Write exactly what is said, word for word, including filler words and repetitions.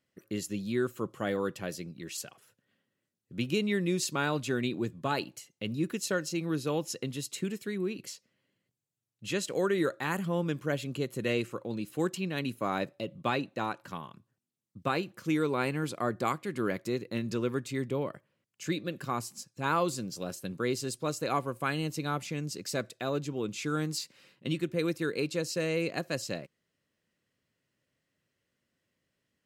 is the year for prioritizing yourself. Begin your new smile journey with Byte, and you could start seeing results in just two to three weeks. Just order your at-home impression kit today for only fourteen ninety-five at byte dot com. Byte clear aligners are doctor-directed and delivered to your door. Treatment costs thousands less than braces, plus they offer financing options, accept eligible insurance, and you could pay with your H S A, F S A.